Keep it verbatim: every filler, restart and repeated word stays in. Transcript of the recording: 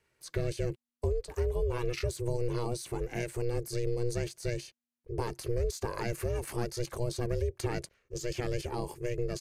Kirche und ein romanisches Wohnhaus von elfhundertsiebenundsechzig. Bad Münstereifel erfreut sich großer Beliebtheit, sicherlich auch wegen des